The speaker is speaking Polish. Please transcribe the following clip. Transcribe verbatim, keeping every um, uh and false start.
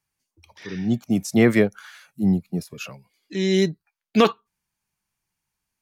o którym nikt nic nie wie i nikt nie słyszał. I no